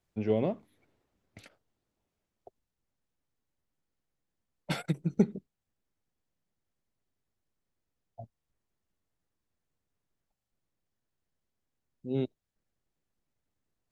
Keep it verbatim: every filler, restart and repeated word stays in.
önce ona. Hmm.